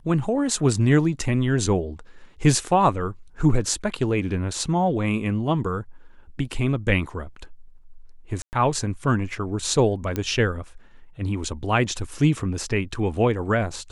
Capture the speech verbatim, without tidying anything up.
When Horace was nearly ten years old, his father, who had speculated in a small way in lumber, became a bankrupt. His house and furniture were sold by the sheriff, and he was obliged to flee from the state to avoid arrest.